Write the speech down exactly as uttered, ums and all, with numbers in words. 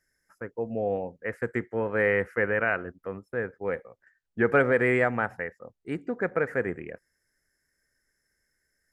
sé como ese tipo de federal, entonces, bueno, yo preferiría más eso. ¿Y tú qué preferirías?